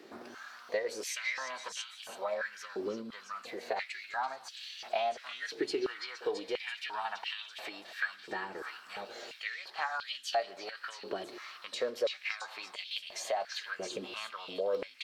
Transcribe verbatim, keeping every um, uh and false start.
There's the siren at the back. The wiring is all loomed and run through factory grommets. And on this particular vehicle, we did have to run a power feed from the battery. Now, there is power inside the vehicle, but in terms of a power feed that can accept or that can handle more than